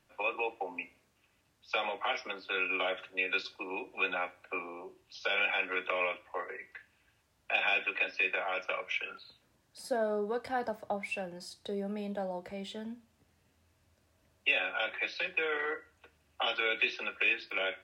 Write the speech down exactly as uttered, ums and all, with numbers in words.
affordable for me. Some apartments left near the school went up to seven hundred dollars per week. I had to consider other options. So what kind of options? Do you mean the location? Yeah, I consider other distant places like